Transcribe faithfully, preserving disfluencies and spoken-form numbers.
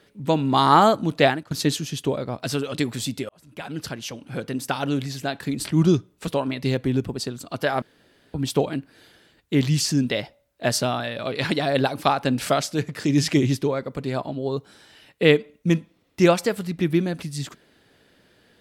hvor meget moderne konsensushistorikere, altså, og det kan sige, det er også en gammel tradition, hør, den startede lige så snart krigen sluttede, forstår du mere, det her billede på besættelsen, og der er om historien øh, lige siden da, altså, øh, og jeg er langt fra den første kritiske historiker på det her område, øh, men det er også derfor, det bliver ved med at blive diskuteret.